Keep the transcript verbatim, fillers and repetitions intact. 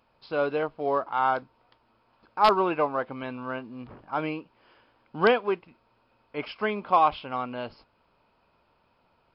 So therefore, I I really don't recommend renting. I mean, rent with extreme caution on this.